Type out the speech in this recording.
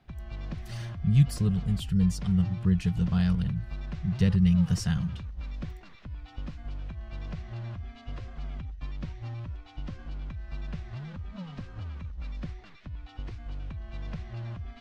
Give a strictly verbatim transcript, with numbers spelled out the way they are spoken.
Mutes little instruments on the bridge of the violin, deadening the sound.